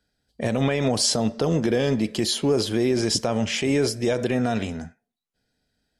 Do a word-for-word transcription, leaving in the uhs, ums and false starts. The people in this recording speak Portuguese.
Era uma emoção tão grande que suas veias estavam cheias de adrenalina.